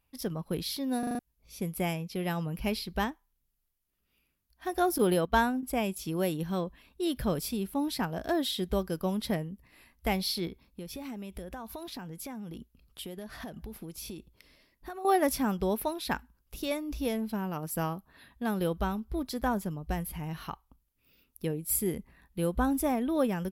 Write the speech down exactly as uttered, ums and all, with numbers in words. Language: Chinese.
是怎么回事呢？现在就让我们开始吧。汉高祖刘邦在即位以后，一口气封赏了二十多个功臣，但是有些还没得到封赏的将领觉得很不服气，他们为了抢夺封赏，天天发牢骚，让刘邦不知道怎么办才好。有一次，刘邦在洛阳的